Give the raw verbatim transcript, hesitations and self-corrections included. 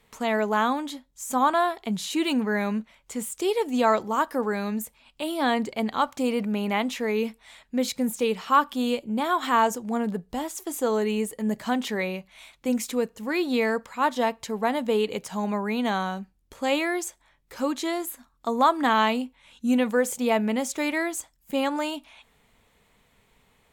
player lounge, sauna, and shooting room to state-of-the-art locker rooms and an updated main entry, Michigan State Hockey now has one of the best facilities in the country, thanks to a three-year project to renovate its home arena. Players, coaches, alumni, university administrators, family,